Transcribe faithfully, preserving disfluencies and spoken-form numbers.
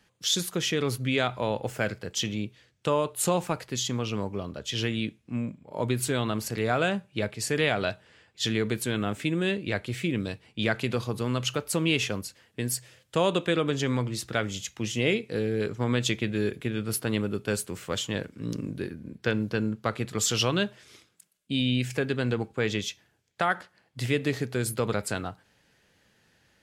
wszystko się rozbija o ofertę, czyli to, co faktycznie możemy oglądać. Jeżeli obiecują nam seriale, jakie seriale? Jeżeli obiecują nam filmy, jakie filmy? I jakie dochodzą na przykład co miesiąc? Więc to dopiero będziemy mogli sprawdzić później, w momencie, kiedy, kiedy dostaniemy do testów właśnie ten, ten pakiet rozszerzony i wtedy będę mógł powiedzieć, tak, dwie dychy to jest dobra cena.